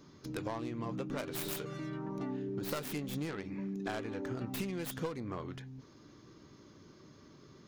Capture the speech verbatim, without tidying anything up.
the volume of the predecessor. Musashi Engineering added a continuous coding mode